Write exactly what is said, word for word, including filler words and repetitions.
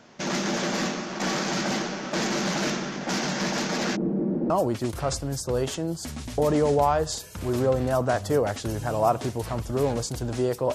No, we do custom installations. Audio-wise, we really nailed that too. Actually, we've had a lot of people come through and listen to the vehicle